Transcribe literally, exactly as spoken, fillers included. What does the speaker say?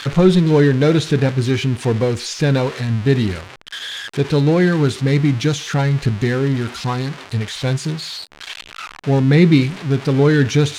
The opposing lawyer noticed the deposition for both steno and video. That the lawyer was maybe just trying to bury your client in expenses? Or maybe that the lawyer just